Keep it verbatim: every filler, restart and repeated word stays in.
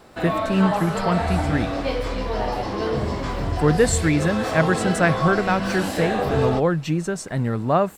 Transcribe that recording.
fifteen through twenty-three. For this reason, ever since I heard about your faith in the Lord Jesus and your love